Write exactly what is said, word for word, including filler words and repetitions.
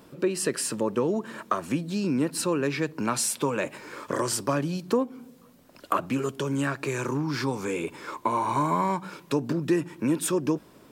pejsek s vodou a vidí něco ležet na stole. Rozbalí to a bylo to nějaké růžové. Aha, to bude něco do